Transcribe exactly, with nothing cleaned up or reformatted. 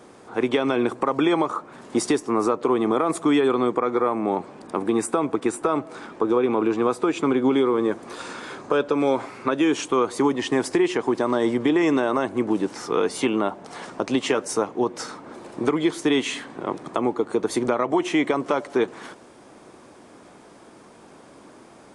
региональных проблемах. Естественно, затронем иранскую ядерную программу, Афганистан, Пакистан, поговорим о ближневосточном регулировании. Поэтому надеюсь, что сегодняшняя встреча, хоть она и юбилейная, она не будет сильно отличаться от других встреч, потому как это всегда рабочие контакты.